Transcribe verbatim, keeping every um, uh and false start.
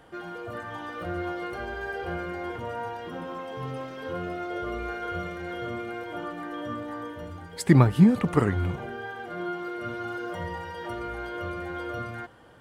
Στη μαγεία του πρωινού.